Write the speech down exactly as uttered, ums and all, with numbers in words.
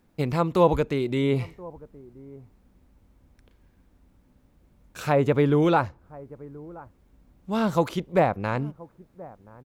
เห็นทำตัวปกติดีใครจะไปรู้ล่ะว่าเขาคิดแบบนั้น